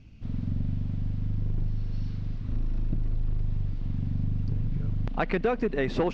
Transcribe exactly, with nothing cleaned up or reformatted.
I conducted a social